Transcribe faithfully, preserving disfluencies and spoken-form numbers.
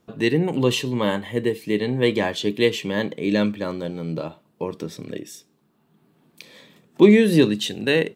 Derin ulaşılmayan hedeflerin ve gerçekleşmeyen eylem planlarının da ortasındayız. Bu yüzyıl içinde